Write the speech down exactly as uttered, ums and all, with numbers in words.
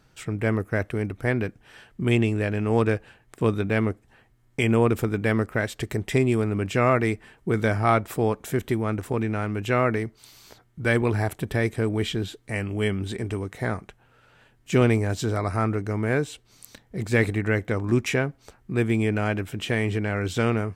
from Democrat to Independent, meaning that in order for the Demo- in order for the Democrats to continue in the majority with their hard-fought fifty-one to forty-nine majority, they will have to take her wishes and whims into account. Joining us is Alejandra Gomez, Executive Director of Lucha, Living United for Change in Arizona,